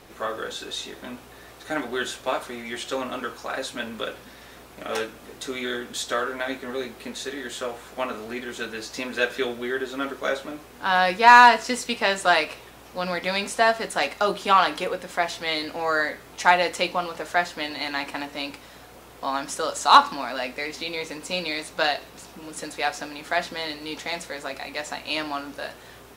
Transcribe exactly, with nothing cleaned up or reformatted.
progress this year. And it's kind of a weird spot for you. You're still an underclassman, but you know, a two-year starter now, you can really consider yourself one of the leaders of this team. Does that feel weird as an underclassman? Uh, yeah, it's just because like when we're doing stuff, it's like, oh, Kiana, get with the freshmen, or try to take one with a freshman, and I kind of think, well, I'm still a sophomore. Like, there's juniors and seniors, but since we have so many freshmen and new transfers, like, I guess I am one of the